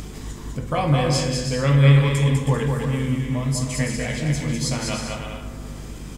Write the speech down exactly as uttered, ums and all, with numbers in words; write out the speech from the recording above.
The problem is, is they're only able to import it for new months of transactions when you sign up.